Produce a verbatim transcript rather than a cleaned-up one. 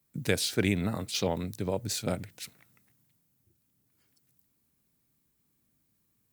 dessförinnan som det var besvärligt.